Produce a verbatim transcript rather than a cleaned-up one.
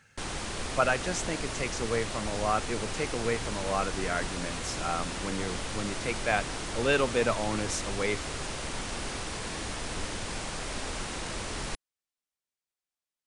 But I just think it takes away from a lot, it will take away from a lot of the arguments um, when you when you take that a little bit of onus away from